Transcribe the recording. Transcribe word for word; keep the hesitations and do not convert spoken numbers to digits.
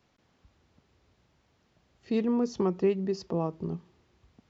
фильмы смотреть бесплатно